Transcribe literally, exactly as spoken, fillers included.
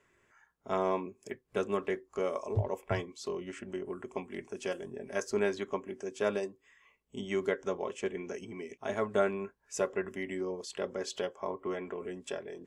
Um, it does not take uh, a lot of time, so you should be able to complete the challenge, and as soon as you complete the challenge you get the voucher in the email. I have done separate video step by step how to enroll in challenge,